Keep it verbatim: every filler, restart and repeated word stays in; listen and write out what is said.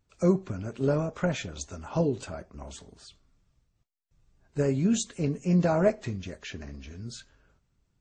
open at lower pressures than hole-type nozzles. They're used in indirect injection engines